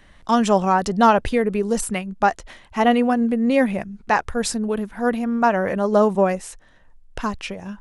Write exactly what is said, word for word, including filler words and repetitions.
Enjolras did not appear to be listening, but had anyone been near him, that person would have heard him mutter in a low voice, "Patria."